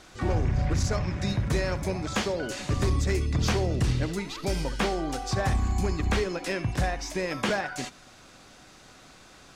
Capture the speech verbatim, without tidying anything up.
Flow with something deep down from the soul, and then take control and reach for my goal. Attack when you feel an impact, stand back and